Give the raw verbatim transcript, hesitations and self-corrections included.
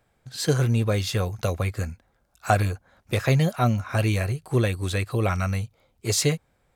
सोहोरनि बायजोआव दावबायगोन आरो बेखायनो आं हारियारि गुलाय-गुजायखौ लानानै एसे